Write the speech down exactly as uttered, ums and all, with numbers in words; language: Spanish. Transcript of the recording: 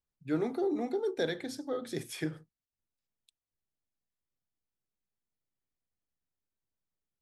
Yo nunca, nunca me enteré que ese juego existió.